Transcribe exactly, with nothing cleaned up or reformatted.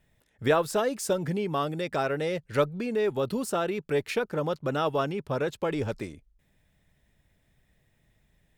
વ્યાવસાયિક સંઘની માંગને કારણે રગ્બીને વધુ સારી પ્રેક્ષક રમત બનાવવાની ફરજ પડી હતી.